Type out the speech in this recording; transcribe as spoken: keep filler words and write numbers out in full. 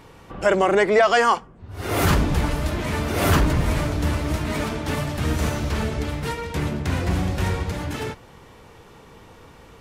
फिर मरने के लिए आ गए यहाँ?